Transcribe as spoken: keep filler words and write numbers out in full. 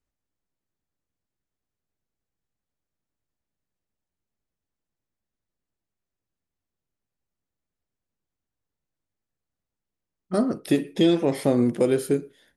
Ah, ti- tienes razón, me parece.